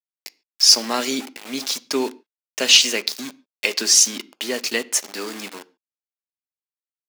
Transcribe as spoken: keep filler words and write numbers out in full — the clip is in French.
Son mari Mikito Tachizaki est aussi biathlète de haut niveau.